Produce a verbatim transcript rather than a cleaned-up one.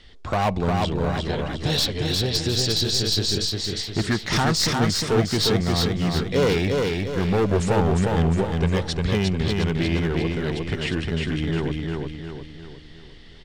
problems or I gotta do this, I gotta do this, this, this, this, this, this, this, this. If you're constantly focusing on either A, your mobile phone, and what the next ping is going to be, or what the next picture is going to be, or